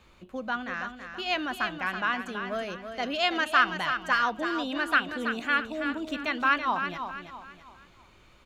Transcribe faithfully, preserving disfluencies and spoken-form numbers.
พูดบ้างนะพี่เอ็มมาสั่งการบ้านจริงเว้ยแต่พี่เอ็มมาสั่งแบบจะเอาพรุ่งนี้มาสั่งคืนนี้ห้าทุ่มเพิ่งคิดกันบ้านออกเนี่ย